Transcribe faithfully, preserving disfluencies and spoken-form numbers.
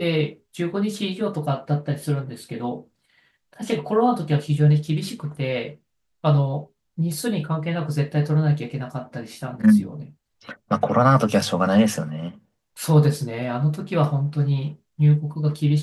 ってじゅうごにち以上とかだったりするんですけど、確かコロナの時は非常に厳しくて、あの、日数に関係なく絶対取らなきゃいけなかったりしたんでうん。すよね。まあコロナの時はしょうがないですよね。そうですね。あの時は本当に入国が厳し